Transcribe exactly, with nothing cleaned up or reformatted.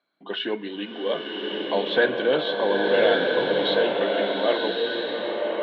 L'educació bilingüe, els centres elaboraran el disseny particular del currículum.